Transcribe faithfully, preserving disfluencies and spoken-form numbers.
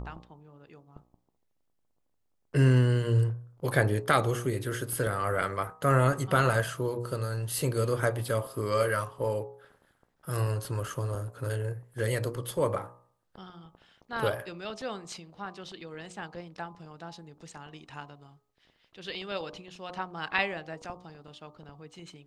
当朋友的，有吗？嗯，我感觉大多数也就是自然而然吧。当然，一般来嗯说，可能性格都还比较合，然后，嗯，怎么说呢？可能人人也都不错吧。嗯，那对。有没有这种情况，就是有人想跟你当朋友，但是你不想理他的呢？就是因为我听说他们 i 人在交朋友的时候可能会进行一